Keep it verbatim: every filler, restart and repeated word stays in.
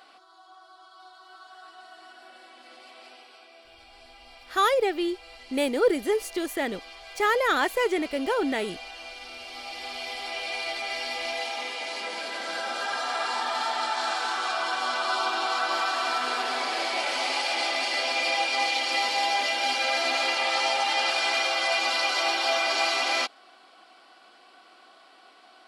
Hi Ravi, నేను results చూశాను, చాలా ఆశాజనకంగా ఉన్నాయి.